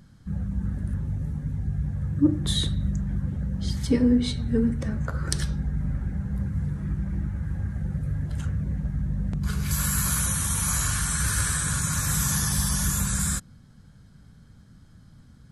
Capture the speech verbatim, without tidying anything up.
Вот. Сделаю себе вот так.